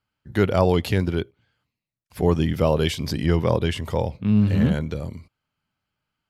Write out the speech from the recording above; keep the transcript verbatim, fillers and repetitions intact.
good alloy candidate for the validation, the E O validation call. Mm-hmm. And um,